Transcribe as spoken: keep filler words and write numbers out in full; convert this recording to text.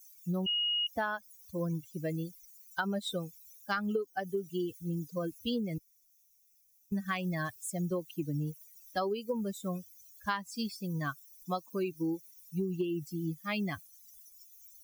ꯅꯣꯡꯇ ꯊꯣꯟꯈꯤꯕꯅꯤ ꯑꯃꯁꯨꯡ ꯀꯥꯡꯂꯨꯞ ꯑꯗꯨꯒꯤ ꯃꯤꯡꯊꯣꯜ ꯄꯤꯅꯅ ꯍꯥꯏꯅ ꯁꯦꯝꯗꯣꯛꯈꯤꯕꯅꯤ꯫ ꯇꯧꯏꯒꯨꯝꯕꯁꯨꯡ ꯈꯥꯁꯤꯁꯤꯡꯅ ꯃꯈꯣꯏꯕꯨ ꯌꯨꯌꯦꯓꯤ ꯍꯥꯏꯅ